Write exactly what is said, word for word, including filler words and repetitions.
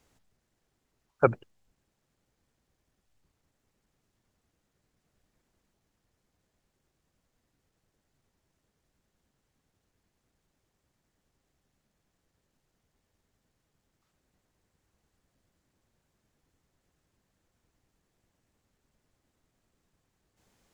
Vabbè,